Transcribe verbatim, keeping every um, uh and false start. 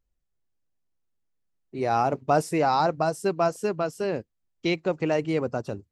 यार बस यार, बस बस बस। केक कब खिलाएगी ये बता चल।